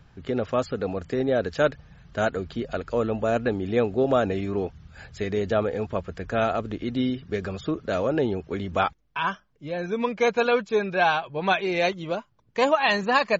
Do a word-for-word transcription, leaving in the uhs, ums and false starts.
Burkina Faso da Mauritania da Chad ta ɗauki alkawalin bayar da miliyan goma na euro. Sai dai jami'in fafutuka Abdu Idi bai gamsu da wannan yunkuri ba. A yanzu mun kai talaucin da ba ma iya yaƙi ba? Kai a yanzu haka